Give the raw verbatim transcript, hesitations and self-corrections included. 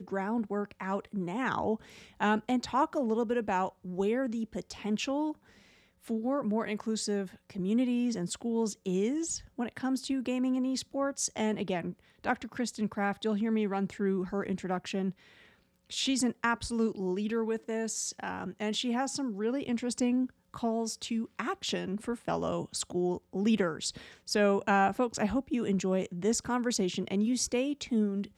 groundwork out now um, and talk a little bit about where the potential for more inclusive communities and schools is when it comes to gaming and esports. And again, Doctor Kristen Kraft, you'll hear me run through her introduction. She's an absolute leader with this, um, and she has some really interesting calls to action for fellow school leaders. So, uh, folks, I hope you enjoy this conversation and you stay tuned